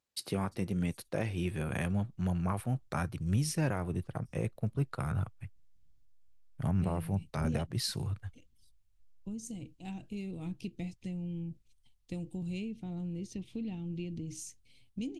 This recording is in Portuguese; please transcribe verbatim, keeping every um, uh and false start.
Tinha um atendimento terrível. É uma, uma má vontade miserável de trabalhar. É complicado, rapaz. É uma má É, vontade e a- absurda. pois é, a- eu aqui perto tem um, tem um correio falando nisso, eu fui lá um dia desse.